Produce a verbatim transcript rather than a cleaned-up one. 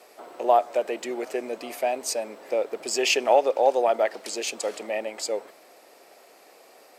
a lot that they do within the defense, and the, the position, all the all the linebacker positions are demanding. So